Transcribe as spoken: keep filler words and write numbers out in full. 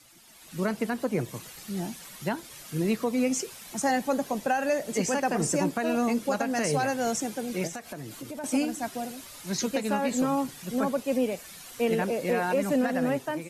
durante tanto tiempo. ¿Ya? ¿Ya? Y me dijo que sí. O sea, en el fondo es comprarle el cincuenta por ciento en cuotas mensuales de doscientos mil pesos. Exactamente. ¿Y qué pasó con ese acuerdo? Resulta que no quiso. No, no, porque mire, el, era, era ese no, no es tan